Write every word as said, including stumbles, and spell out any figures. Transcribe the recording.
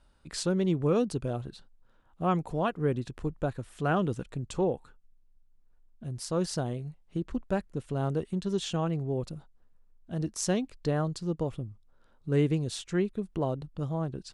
so many words about it. I am quite ready to put back a flounder that can talk." And so saying, he put back the flounder into the shining water, and it sank down to the bottom, leaving a streak of blood behind it.